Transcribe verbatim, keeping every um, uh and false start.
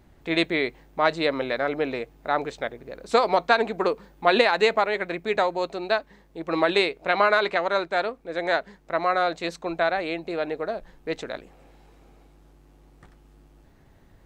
TDP మాజీ MLA నల్మిల్లి Ramakrishna Reddy గారు. So మొత్తానికి ఇప్పుడు మళ్ళీ అదే పరం ఇక్కడ రిపీట్ అవబోతుందా? ఇప్పుడు మళ్ళీ ప్రమాణాలకు ఎవరు వెళ్తారు, నిజంగా ప్రమాణాలు చేసుకుంటారా ఏంటి, ఇవన్నీ కూడా వేచి చూడాలి.